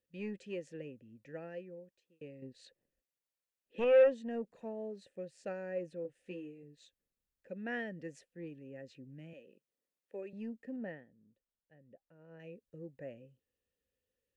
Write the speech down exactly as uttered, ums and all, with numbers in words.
Beauteous lady, dry your tears. Here's no cause for sighs or fears. Command as freely as you may, for you command, and I obey.